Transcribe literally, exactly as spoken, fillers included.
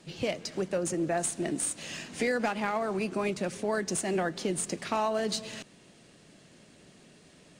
hit with those investments. Fear about how are we going to afford to send our kids to college.